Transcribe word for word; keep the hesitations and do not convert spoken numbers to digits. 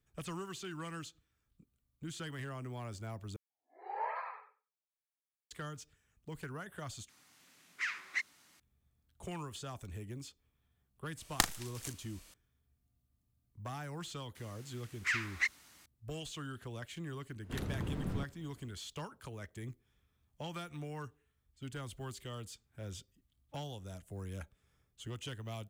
That's a River City Runners new segment here on Nuanez Now presents cards located right across the corner of South and Higgins. Great spot if you're looking to buy or sell cards. You're looking to bolster your collection. You're looking to get back into collecting. You're looking to start collecting. All that and more. Zootown Sports Cards has all of that for you. So go check them out.